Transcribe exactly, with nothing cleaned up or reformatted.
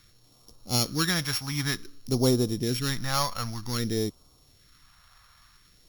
Uh, we're going to just leave it the way that it is right now, and we're going to